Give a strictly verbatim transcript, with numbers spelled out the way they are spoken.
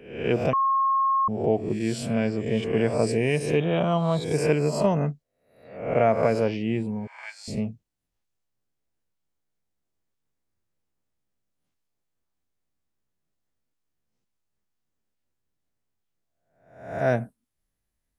Eu também um pouco disso, mas o que a gente poderia fazer seria uma especialização, né? Para paisagismo, assim. É.